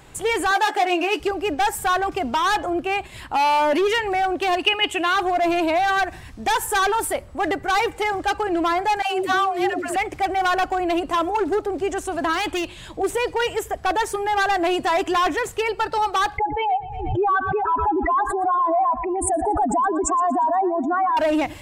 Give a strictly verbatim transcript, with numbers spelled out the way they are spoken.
इसलिए ज्यादा करेंगे क्योंकि दस सालों के बाद उनके रीजन में, उनके हल्के में चुनाव हो रहे हैं और दस सालों से वो डिप्राइव थे, उनका कोई नुमाइंदा नहीं था, उन्हें रिप्रेजेंट करने वाला कोई नहीं था, मूलभूत उनकी जो सुविधाएं थी उसे कोई इस कदर सुनने वाला नहीं था। एक लार्जर स्केल पर तो हम बात करते हैं कि आपके आपका विकास हो रहा है, आपके लिए सड़कों का जाल बिछाया जा रहा है, योजनाएं आ रही हैं,